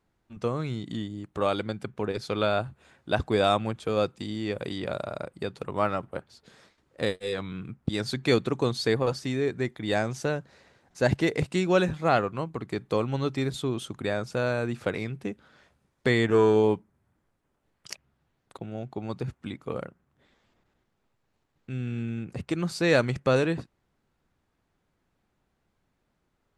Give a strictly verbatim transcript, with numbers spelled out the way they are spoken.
montón y, y probablemente por eso la- las cuidaba mucho a ti y a, y a tu hermana, pues. Eh, em, pienso que otro consejo así de, de crianza, o sea, es que, es que igual es raro, ¿no? Porque todo el mundo tiene su, su crianza diferente, pero ¿cómo, cómo te explico? A ver. Mm, es que no sé, a mis padres,